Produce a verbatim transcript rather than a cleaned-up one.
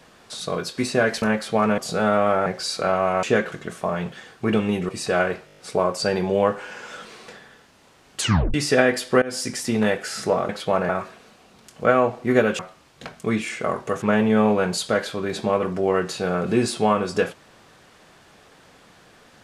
So it's P C I X Max, One X, uh, X, uh, yeah, quickly fine. We don't need P C I slots anymore. P C I Express sixteen X slot, X one A. Well, you gotta check which are perfect manual and specs for this motherboard. Uh, this one is definitely